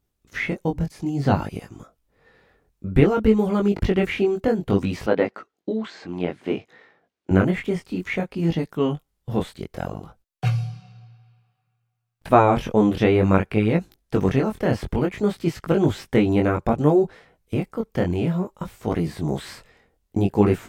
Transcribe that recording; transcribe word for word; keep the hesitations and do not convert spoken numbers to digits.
všeobecný zájem. Byla by mohla mít především tento výsledek úsměvy, na neštěstí však ji řekl hostitel. Tvář Ondřeje Markeje tvořila v té společnosti skvrnu stejně nápadnou jako ten jeho aforismus, nikoliv